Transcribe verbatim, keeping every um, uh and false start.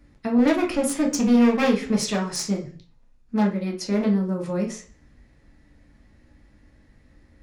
I will never consent to be your wife, Mister Austen, Margaret answered in a low voice.